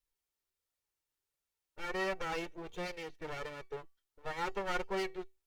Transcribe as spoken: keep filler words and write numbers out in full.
अरे भाई पूछो ही नहीं इसके बारे में, तो वहाँ तो हर कोई